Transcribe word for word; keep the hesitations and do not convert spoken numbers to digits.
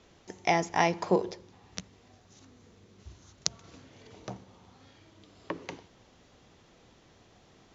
as I could.